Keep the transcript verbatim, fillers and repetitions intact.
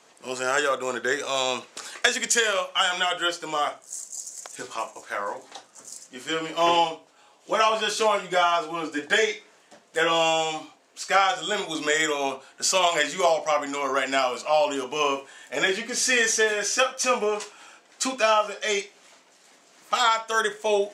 You know what I'm saying? How y'all doing today? Um, as you can tell, I am now dressed in my hip-hop apparel. You feel me? Um, what I was just showing you guys was the date that um Sky's the Limit was made, or the song, as you all probably know it right now, is All the Above. And as you can see, it says September two thousand eight, five thirty-four